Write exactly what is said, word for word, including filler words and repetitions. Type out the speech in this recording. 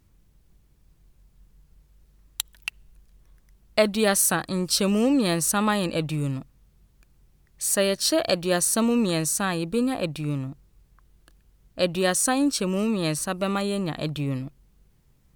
Aduasa nkyɛmu mmiɛnsa ma yɛn aduonu. Sɛ yɛkyɛ aduasa mu mmiɛnsa a yɛbɛnya aduonu. Aduasa nkyɛmu mmiɛnsa bɛma yɛanya aduonu.